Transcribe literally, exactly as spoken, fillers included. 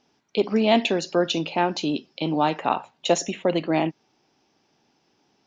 It re-enters Bergen County in Wyckoff just before the Grand.